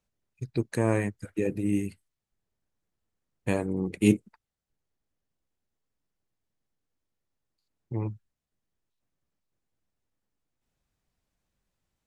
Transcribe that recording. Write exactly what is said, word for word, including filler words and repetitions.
Itukah yang terjadi dan it, hmm,